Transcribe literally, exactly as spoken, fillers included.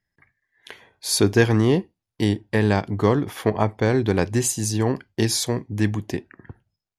Ce dernier et Ella Gold font appel de la décision et sont déboutés.